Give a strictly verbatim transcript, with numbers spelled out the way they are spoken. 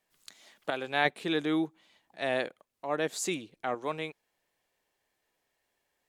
Ballina Killaloe uh, R F C are running